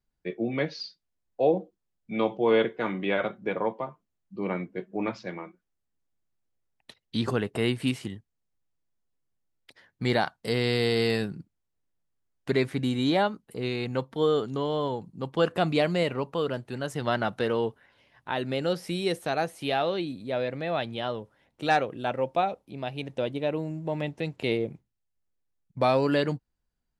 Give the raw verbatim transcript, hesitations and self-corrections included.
eh, un mes o no poder cambiar de ropa durante una semana. Híjole, qué difícil. Mira, eh, preferiría eh, no puedo, no, no poder cambiarme de ropa durante una semana, pero al menos sí estar aseado y, y haberme bañado. Claro, la ropa, imagínate, va a llegar un momento en que va a oler